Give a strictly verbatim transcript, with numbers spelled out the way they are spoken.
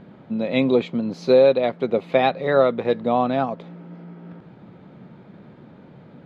the Englishman said after the fat Arab had gone out.